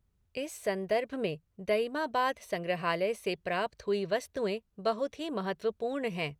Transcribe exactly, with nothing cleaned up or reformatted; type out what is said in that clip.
इस संदर्भ में दइमाबाद संग्रहालय से प्राप्त हुई वस्तुएं बहुत ही महत्वपूर्ण हैं।